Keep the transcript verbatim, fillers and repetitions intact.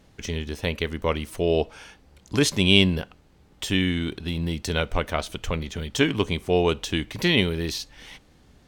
Opportunity to thank everybody for listening in to the Need to Know podcast for twenty twenty-two. Looking forward to continuing with this